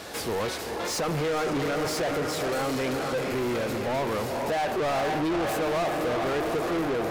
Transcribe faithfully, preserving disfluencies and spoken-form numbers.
floors, some here even on the second surrounding the, the, uh, the ballroom, that uh, we will fill up uh, very quickly with